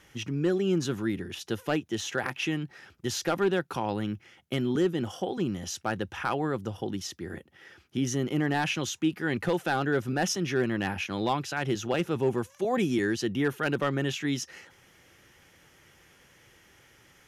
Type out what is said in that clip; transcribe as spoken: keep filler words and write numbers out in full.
millions of readers to fight distraction, discover their calling, and live in holiness by the power of the Holy Spirit. He's an international speaker and co-founder of Messenger International, alongside his wife of over forty years, a dear friend of our ministries,